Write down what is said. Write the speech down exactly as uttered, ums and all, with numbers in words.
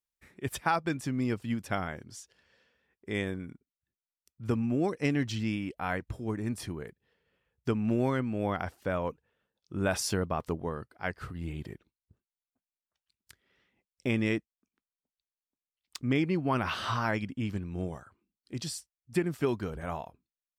it's happened to me a few times. And the more energy I poured into it, the more and more I felt lesser about the work I created. And it made me want to hide even more. It just didn't feel good at all.